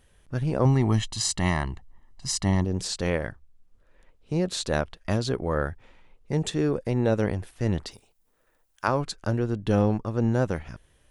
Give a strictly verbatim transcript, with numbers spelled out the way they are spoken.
But he only wished to stand, to stand and stare. He had stepped, as it were, into another infinity, out under the dome of another heaven.